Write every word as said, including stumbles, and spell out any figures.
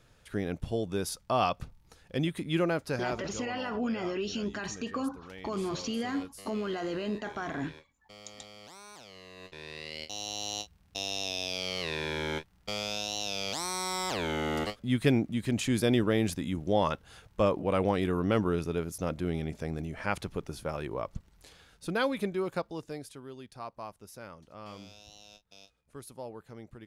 screen and pull this up. And you, you don't have to have la tercera laguna de origen kárstico, conocida como la de Venta Parra. You can you can choose any range that you want, but what I want you to remember is that if it's not doing anything, then you have to put this value up. So now we can do a couple of things to really top off the sound. Um, first of all, we're coming pretty